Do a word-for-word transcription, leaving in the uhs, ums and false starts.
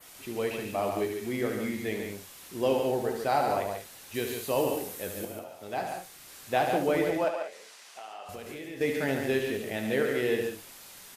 situation by which we are using low orbit satellites just solely as well. So that's, that's a ways away, uh, but it is a transition, and there is